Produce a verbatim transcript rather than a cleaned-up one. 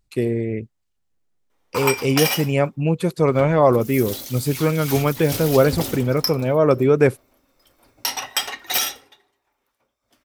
que eh, ellos tenían muchos torneos evaluativos. No sé si tú en algún momento llegaste a jugar esos primeros torneos evaluativos de